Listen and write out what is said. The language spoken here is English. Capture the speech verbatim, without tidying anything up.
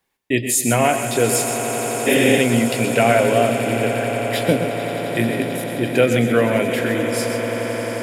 It's not just anything you can dial up either. It it it doesn't grow on trees.